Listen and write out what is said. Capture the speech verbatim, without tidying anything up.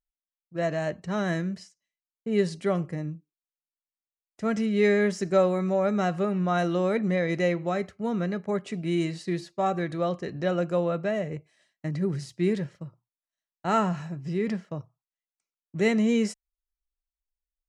that at times he is drunken. Twenty years ago or more, Mavoom, my lord, married a white woman, a Portuguese, whose father dwelt at Delagoa Bay, and who was beautiful. Ah, beautiful. Then he